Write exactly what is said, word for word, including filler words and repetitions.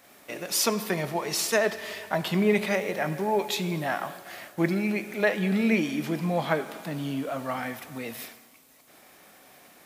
that something of what is said and communicated and brought to you now would le- let you leave with more hope than you arrived with.